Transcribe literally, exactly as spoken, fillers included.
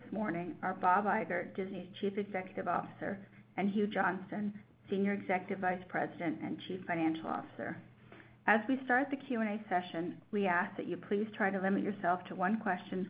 this morning are Bob Iger, Disney's Chief Executive Officer, and Hugh Johnston, Senior Executive Vice President and Chief Financial Officer. As we start the Q and A session, we ask that you please try to limit yourself to one question